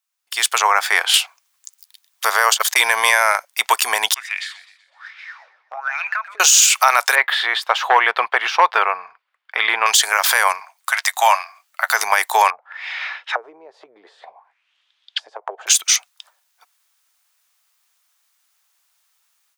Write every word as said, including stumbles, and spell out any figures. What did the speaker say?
πεζογραφίας. Βεβαίως αυτή είναι μια υποκειμενική θέση. Αλλά αν κάποιος ανατρέξει στα σχόλια των περισσότερων Ελλήνων συγγραφέων, κριτικών, ακαδημαϊκών, θα δει μια σύγκληση στις απόψεις τους.